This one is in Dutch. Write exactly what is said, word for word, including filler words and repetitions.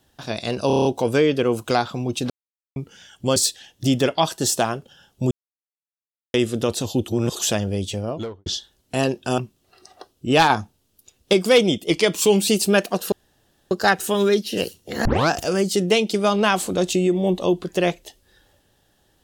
En ook al wil je erover klagen, moet je dan want die erachter staan, moet je even dat ze goed genoeg zijn, weet je wel. Logisch. En uh, ja, ik weet niet. Ik heb soms iets met advocaat van, weet je, ja, weet je, denk je wel na voordat je je mond opentrekt.